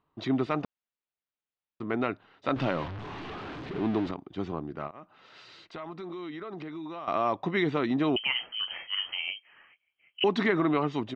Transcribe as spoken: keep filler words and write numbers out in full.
지금도 산타 맨날 산타요. 운동삼 죄송합니다. 자, 아무튼 그 이런 개그가 아, 코빅에서 인정 어떻게 그러면 할 수 없지.